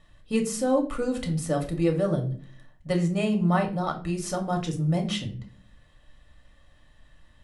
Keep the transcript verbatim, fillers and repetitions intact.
He had so proved himself to be a villain that his name might not be so much as mentioned.